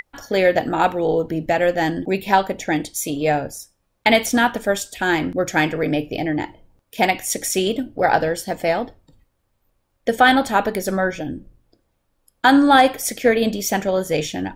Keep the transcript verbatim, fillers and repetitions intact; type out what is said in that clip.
clear that mob rule would be better than recalcitrant C E Os. And it's not the first time we're trying to remake the internet. Can it succeed where others have failed? The final topic is immersion. Unlike security and decentralization,